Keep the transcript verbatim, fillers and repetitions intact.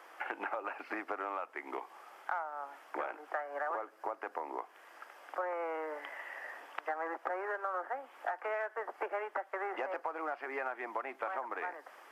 No, la, sí, pero no la tengo. Ah, qué bueno, bonita era. ¿Cuál, ¿Cuál te pongo? Pues... ya me he distraído, no lo sé. Aquellas tijeritas que dice... Ya te pondré unas sevillanas bien bonitas, bueno, hombre. Vale.